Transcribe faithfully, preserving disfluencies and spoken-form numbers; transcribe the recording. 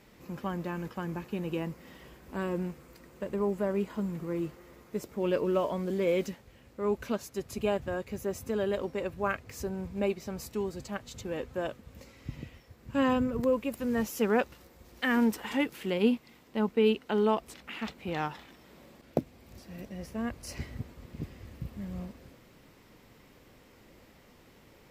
can climb down and climb back in again. Um, but they're all very hungry. This poor little lot on the lid are all clustered together because there's still a little bit of wax and maybe some stores attached to it. But um, we'll give them their syrup and hopefully they'll be a lot happier. So there's that. And we'll